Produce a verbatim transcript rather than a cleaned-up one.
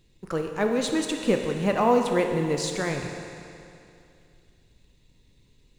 I wish Mister Kipling had always written in this strain.